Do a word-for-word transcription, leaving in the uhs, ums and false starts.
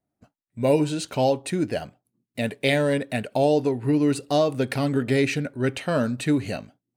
Moses called to them, and Aaron and all the rulers of the congregation returned to him.